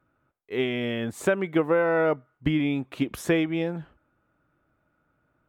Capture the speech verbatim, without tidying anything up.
and Sammy Guevara beating Kip Sabian.